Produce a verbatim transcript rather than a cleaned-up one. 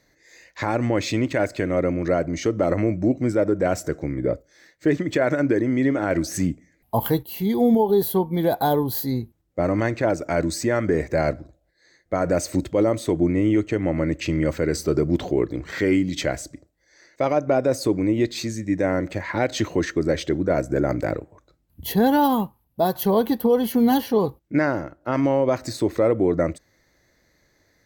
هر ماشینی که از کنارمون رد میشد برامون بوق میزد و دست تکون میداد. فکر میکردم داریم میریم عروسی. آخه کی اون موقع صبح میره عروسی؟ برا من که از عروسی هم بهتر بود. بعد از فوتبالم صبحونه‌ایو که مامان کیمیا فرستاده بود خوردیم. خیلی چسبید. فقط بعد از صبحونه یه چیزی دیدم که هرچی خوش گذشته بود از دلم در آورد. چرا؟ بچه‌ها که طورشون نشد. نه، اما وقتی سفره رو بردم